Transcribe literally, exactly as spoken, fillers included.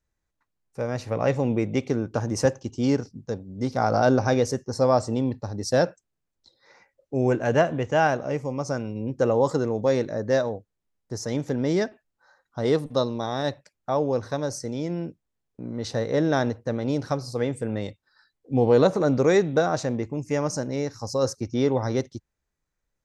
فماشي، فالايفون بيديك التحديثات كتير، انت بيديك على الاقل حاجه ست سبع سنين من التحديثات. والاداء بتاع الايفون مثلا، انت لو واخد الموبايل اداؤه تسعين في المية، هيفضل معاك اول خمس سنين مش هيقل عن ال تمانين خمسة وسبعين في المية. موبايلات الاندرويد بقى عشان بيكون فيها مثلا ايه خصائص كتير وحاجات كتير.